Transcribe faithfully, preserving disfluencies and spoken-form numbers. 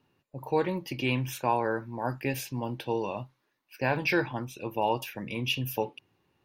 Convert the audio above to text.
According to game scholar Marcus Montola, scavenger hunts evolved from ancient folk games.